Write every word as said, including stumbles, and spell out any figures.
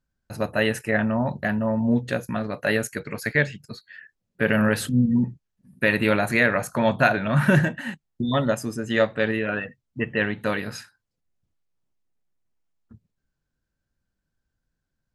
las batallas que ganó, ganó muchas más batallas que otros ejércitos, pero en resumen, perdió las guerras como tal, ¿no? Con la sucesiva pérdida de, de territorios.